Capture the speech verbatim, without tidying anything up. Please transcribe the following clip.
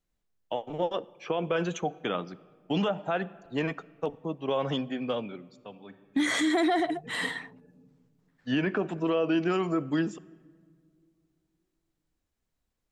Ama şu an bence çok birazcık. Bunu da her yeni kapı durağına indiğimde anlıyorum İstanbul'a gittiğimi. Yeni kapı durağına iniyorum ve bu